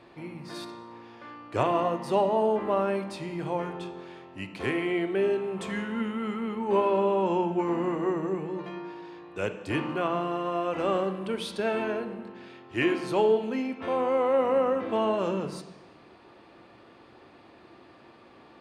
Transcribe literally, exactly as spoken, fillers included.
God's almighty heart, he came into a world that did not understand his only purpose